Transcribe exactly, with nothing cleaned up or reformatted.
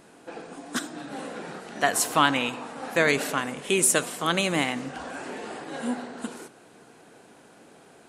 That's funny. Very funny. He's a funny man.